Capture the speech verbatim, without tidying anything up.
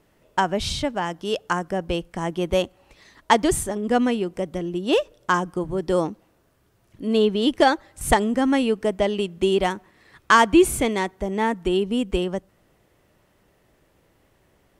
ಅವಶ್ಯವಾಗಿ ಆಗಬೇಕಾಗಿದೆ. ಅದು ಸಂಗಮ ಯುಗದಲ್ಲಿಯೇ ಆಗುವುದು. ನೀವೀಗ ಸಂಗಮ ಯುಗದಲ್ಲಿದ್ದೀರಾ. ಆದಿ ಸನಾತನ ದೇವಿ ದೇವ